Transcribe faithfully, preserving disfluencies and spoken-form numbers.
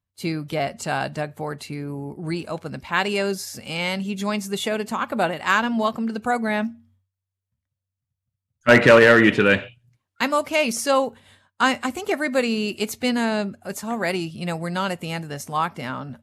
to get uh, Doug Ford to reopen the patios, and he joins the show to talk about it. Adam, welcome to the program. Hi, Kelly. How are you today? I'm okay. So I, I think everybody, it's been a, it's already, you know, we're not at the end of this lockdown.